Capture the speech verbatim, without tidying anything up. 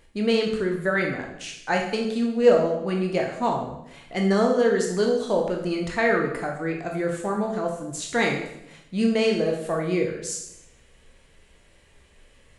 You may improve very much. I think you will when you get home. And though there is little hope of the entire recovery of your former health and strength, you may live for years.